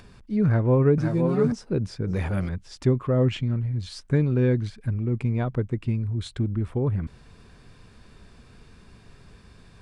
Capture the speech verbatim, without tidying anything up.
You have already have been already answered, said the hermit, still crouching on his thin legs and looking up at the king who stood before him.